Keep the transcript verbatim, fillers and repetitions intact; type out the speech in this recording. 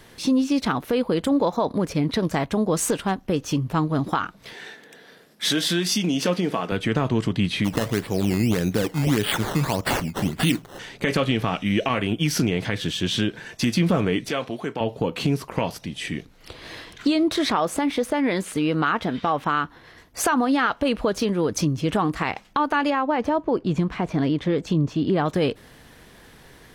悉尼机场飞回中国后，目前正在中国四川被警方问话。实施悉尼宵禁法的绝大多数地区将会从明年的一月十四号起解禁。该宵禁法于二零一四年开始实施，解禁范围将不会包括 Kings Cross 地区。因至少三十三人死于麻疹爆发，萨摩亚被迫进入紧急状态。澳大利亚外交部已经派遣了一支紧急医疗队。